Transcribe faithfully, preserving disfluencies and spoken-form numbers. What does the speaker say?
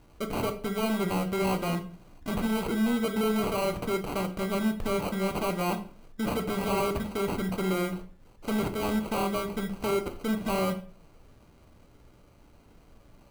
except the one without the other, and he was immediately resolved to accept of any person whatever who should desire to force him to live, from his grandfathers and folks and her.